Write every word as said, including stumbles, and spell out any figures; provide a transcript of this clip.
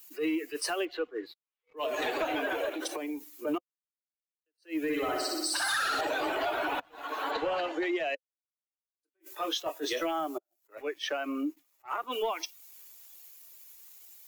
The the Teletubbies. Right. Okay. Explain. We're not T V license. Well, yeah. Post office yep. drama, which um, I haven't watched.